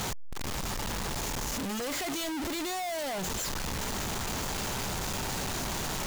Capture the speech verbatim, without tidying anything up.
Мы хотим привет!